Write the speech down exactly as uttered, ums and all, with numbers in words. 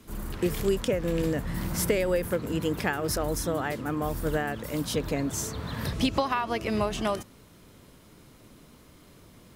If we can stay away from eating cows also, I'm, I'm all for that, and chickens. People have like emotional